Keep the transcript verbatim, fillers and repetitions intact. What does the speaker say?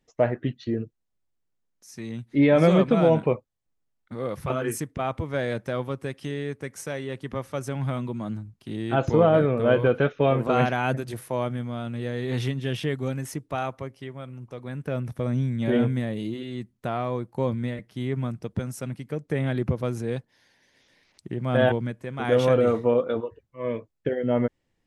Você tá repetindo. Sim. E ama é Mas, ô, muito bom, mano, pô. ô, falar Fala aí. desse papo, velho, até eu vou ter que, ter que sair aqui pra fazer um rango, mano. Que, Ah, pô, suave, velho, mano. Vai, deu tô, até tô fome também. varado de fome, mano. E aí a gente já chegou nesse papo aqui, mano. Não tô aguentando. Tô falando em Sim. inhame aí e tal, e comer aqui, mano. Tô pensando o que que eu tenho ali pra fazer. E, mano, É, vou meter marcha demorou. ali. Eu vou, eu vou ter que terminar